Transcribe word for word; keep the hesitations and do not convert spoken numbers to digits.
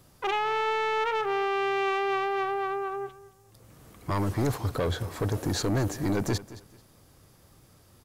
Waarom heb je hiervoor gekozen, voor dit instrument? En het is